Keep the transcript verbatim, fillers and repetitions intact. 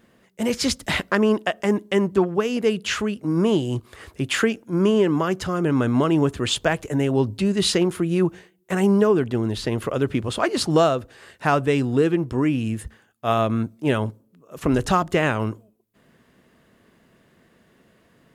And it's just, I mean, and and the way they treat me, they treat me and my time and my money with respect, and they will do the same for you. And I know they're doing the same for other people. So I just love how they live and breathe, um, you know, from the top down.